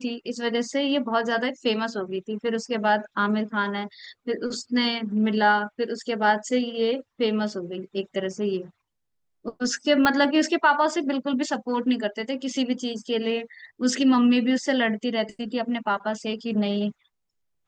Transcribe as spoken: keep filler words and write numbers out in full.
थी, इस वजह से ये बहुत ज्यादा फेमस हो गई थी। फिर उसके बाद आमिर खान है, फिर उसने मिला, फिर उसके बाद से ये फेमस हो गई एक तरह से ये। उसके मतलब कि उसके पापा उसे बिल्कुल भी सपोर्ट नहीं करते थे किसी भी चीज के लिए। उसकी मम्मी भी उससे लड़ती रहती थी अपने पापा से कि नहीं,